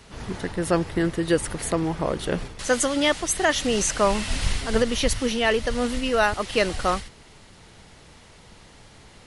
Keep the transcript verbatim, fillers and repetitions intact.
Takie zamknięte dziecko w samochodzie. Zadzwoniła po straż miejską, a gdyby się spóźniali, to bym wybiła okienko.